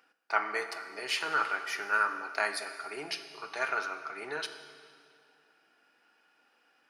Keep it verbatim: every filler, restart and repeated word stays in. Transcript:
També tendeixen a reaccionar amb metalls alcalins o terres alcalines